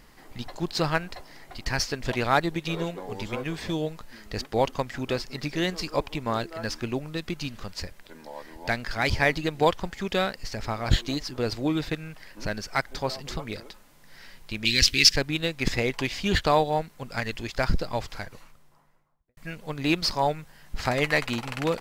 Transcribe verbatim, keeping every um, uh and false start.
Liegt gut zur Hand, die Tasten für die Radiobedienung und die Menüführung des Bordcomputers integrieren sich optimal in das gelungene Bedienkonzept. Dank reichhaltigem Bordcomputer ist der Fahrer stets über das Wohlbefinden seines Actros informiert. Die Megaspace-Kabine gefällt durch viel Stauraum und eine durchdachte Aufteilung. Betten und Lebensraum fallen dagegen nur